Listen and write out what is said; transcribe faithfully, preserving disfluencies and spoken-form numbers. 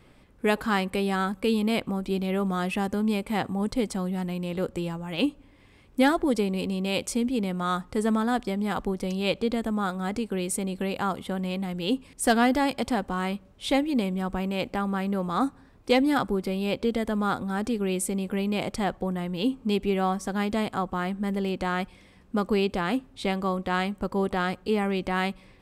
ရခိုင်ကယားကရင်နဲ့မွန်ပြည်နယ်တို့မှာရွာသွန်းမြက်ခတ်မိုးထစ်ချုံရွာနိုင်တယ်လို့သိရပါတယ်။ညအပူချိန်တွေအနေနဲ့ချင်းပြည်နယ်မှာဒီဇင်ဘာလပြန်မြအပူချိန်ရဲ့တစ်ဒသမငါးဒီဂရီစင်တီဂရိတ်အောက်လျော့နေနိုင်ပြီးစကိုင်းတိုင်းအထက်ပိုင်းရှမ်းပြည်နယ်မြောက်ပိုင်းနဲ့တောင်ပိုင်းတို့မှာပြန်မြအပူချိန်ရဲ့တစ်ဒသမငါးဒီဂရီစင်တီဂရိတ်နဲ့အထက်ပိုနိုင်ပြီးနေပြည်တော်စကိုင်းတိုင်းအောက်ပိုင်းမန္တလေးတိုင်းမကွေးတိုင်းရန်ကုန်တိုင်းပဲခူးတိုင်းအေရရီတိုင်း